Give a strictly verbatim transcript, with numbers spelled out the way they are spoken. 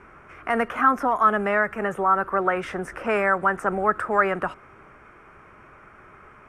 And the Council on American Islamic Relations, CAIR, wants a moratorium to